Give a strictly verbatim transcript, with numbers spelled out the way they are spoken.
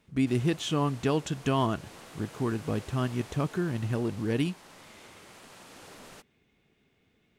be the hit song Delta Dawn, recorded by Tanya Tucker and Helen Reddy.